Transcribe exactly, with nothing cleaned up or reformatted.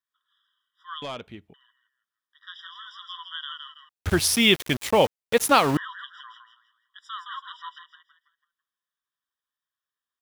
for a lot of people. Because you're losing a little bit of perceived control. It's not real.